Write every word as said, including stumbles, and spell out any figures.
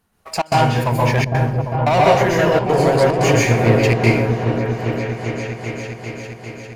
tangent function, arbitrary level resolution should be achieved.